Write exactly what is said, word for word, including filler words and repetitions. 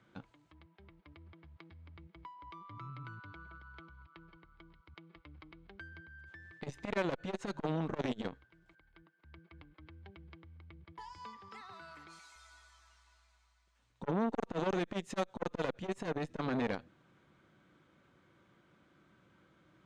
Estira la pieza con un rodillo. Con un cortador de pizza corta la pieza de esta manera.